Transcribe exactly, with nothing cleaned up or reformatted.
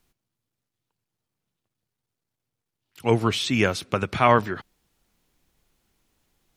Oversee us by the power of your